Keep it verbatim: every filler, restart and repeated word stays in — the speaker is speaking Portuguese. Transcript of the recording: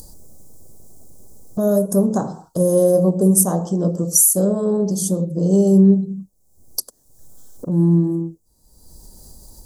Ah, então tá. É, vou pensar aqui na profissão, deixa eu ver. Hum,